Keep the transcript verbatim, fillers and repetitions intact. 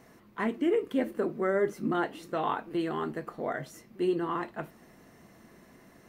I didn't give the words much thought beyond the chorus, "Be not afraid."